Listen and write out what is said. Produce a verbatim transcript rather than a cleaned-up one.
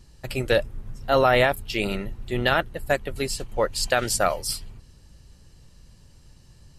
lacking the L I F gene do not effectively support stem cells.